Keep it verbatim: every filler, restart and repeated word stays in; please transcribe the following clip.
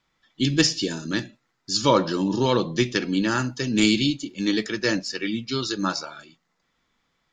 Il bestiame svolge un ruolo determinante nei riti e nelle credenze religiose Masai.